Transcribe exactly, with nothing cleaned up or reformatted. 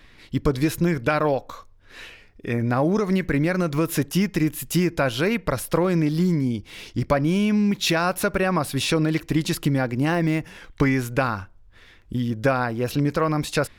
и подвесных дорог. На уровне примерно двадцать-тридцать этажей простроены линии, и по ним мчатся прямо освещенные электрическими огнями поезда. И да, если метро нам сейчас